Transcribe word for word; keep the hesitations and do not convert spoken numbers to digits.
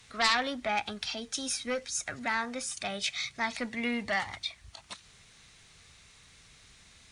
Growly Bear, and Katy swoops around the stage like a bluebird.